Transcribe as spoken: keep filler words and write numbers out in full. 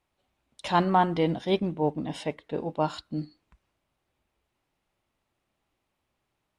Kann man den Regenbogeneffekt beobachten?